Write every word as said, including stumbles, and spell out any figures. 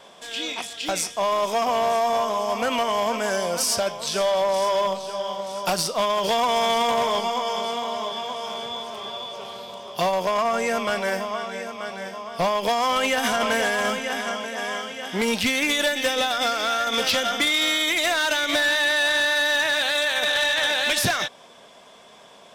از آقا امام سجاد، از آقا آقای منه، آقای همه، میگیره دلم که بیارمه.